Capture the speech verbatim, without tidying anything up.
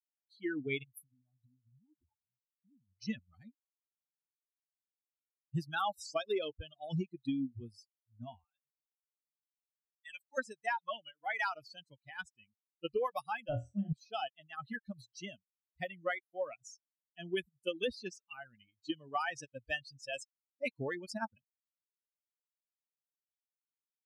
here waiting for the idea of Jim, right? His mouth slightly open, all he could do was nod. And of course, at that moment, right out of central casting, the door behind us slams shut, and now here comes Jim, heading right for us. And with delicious irony, Jim arrives at the bench and says, "Hey, Corey, what's happening?"